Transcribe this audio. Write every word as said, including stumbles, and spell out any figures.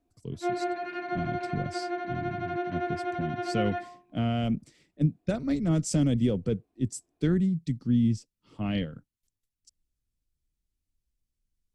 closest uh, to us uh, at this point. So, um, and that might not sound ideal, but it's thirty degrees higher